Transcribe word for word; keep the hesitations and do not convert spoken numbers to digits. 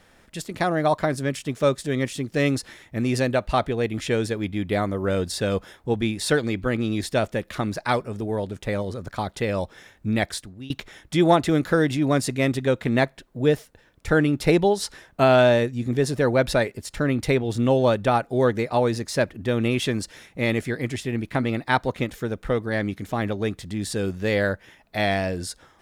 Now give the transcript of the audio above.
just encountering all kinds of interesting folks doing interesting things, and these end up populating shows that we do down the road. So we'll be certainly bringing you stuff that comes out of the world of Tales of the Cocktail next week. Do want to encourage you once again to go connect with Turning Tables. Uh, you can visit their website. It's turning tables nola dot org. They always accept donations. And if you're interested in becoming an applicant for the program, you can find a link to do so there as